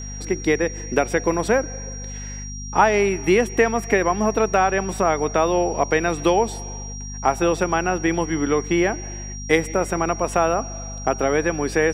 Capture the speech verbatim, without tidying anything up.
que quiere darse a conocer. Hay diez temas que vamos a tratar, hemos agotado apenas dos. Hace dos semanas vimos bibliología, esta semana pasada a través de Moisés